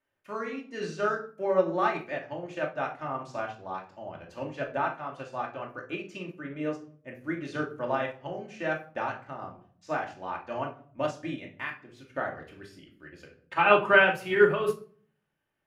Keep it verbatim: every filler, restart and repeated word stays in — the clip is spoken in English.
Free dessert for life at homechef.com slash locked on. That's homechef.com slash locked on for eighteen free meals and free dessert for life. Homechef.com slash locked on. Must be an active subscriber to receive free dessert. Kyle Krabs here, host